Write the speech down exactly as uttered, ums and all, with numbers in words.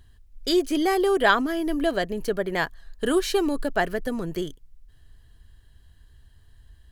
ఈ జిల్లాలో రామాయణంలో వర్ణించబడిన ఋష్యమూక పర్వతం ఉంది.